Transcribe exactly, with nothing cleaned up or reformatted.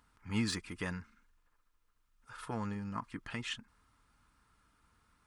Music again. A forenoon occupation.